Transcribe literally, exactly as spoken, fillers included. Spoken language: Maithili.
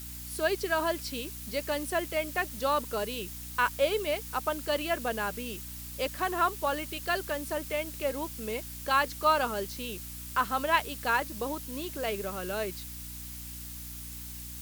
सोचि रहल छी जे कंसलटेंटक जॉब करी आ एहिमे अपन करियर बनाबी। एखन हम पॉलिटिकल कंसलटेंट के रूपमे काज कऽ रहल छी आ हमरा ई काज बहुत नीक लागि रहल अछि।